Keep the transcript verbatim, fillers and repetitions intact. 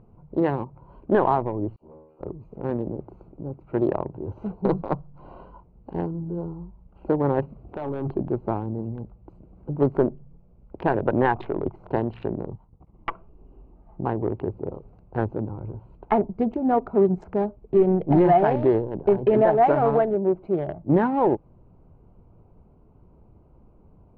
Yeah. No, I've always those. I mean, it's, that's pretty obvious. And uh, so when I fell into designing, it, it was a kind of a natural extension of my work as a as an artist. And did you know Korinska in L A? Yes, I did. In, I did. in L A or when you moved here? No.